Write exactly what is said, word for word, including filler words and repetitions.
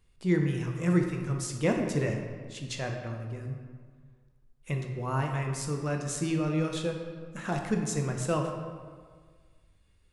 Dear me, how everything comes together today, she chattered on again. And why I am so glad to see you, Alyosha, I couldn't say myself.